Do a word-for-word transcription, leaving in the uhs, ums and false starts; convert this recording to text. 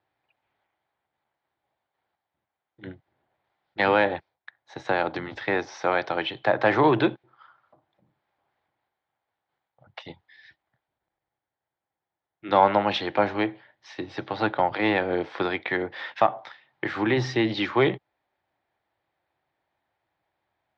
Mmh. Et ouais, c'est ça, en deux mille treize, ça ouais, tu aurais dû tu as tu as joué aux deux? OK. Non, non, moi j'y ai pas joué. C'est c'est pour ça qu'en vrai, heu, faudrait que enfin, je voulais essayer d'y jouer.